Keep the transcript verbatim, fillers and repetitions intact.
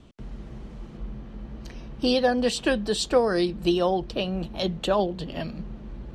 He had understood the story the old king had told him.